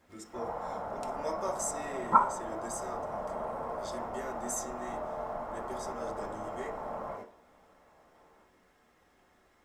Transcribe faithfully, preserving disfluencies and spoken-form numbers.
de sport. Donc, pour ma part, c'est c'est le dessin. Donc, euh, j'aime bien dessiner les personnages d'anime.